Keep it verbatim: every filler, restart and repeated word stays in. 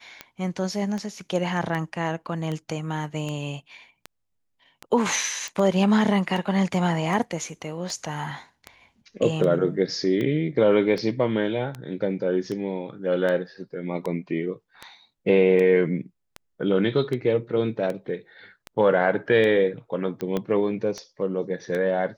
Entonces, no sé si quieres arrancar con el tema de... Uf, podríamos arrancar con el tema de arte, si te gusta. Oh, claro Em, que sí, claro que sí, Pamela. Encantadísimo de hablar de ese tema contigo. Eh, lo único que quiero preguntarte, por arte, cuando tú me preguntas por lo que sé de arte,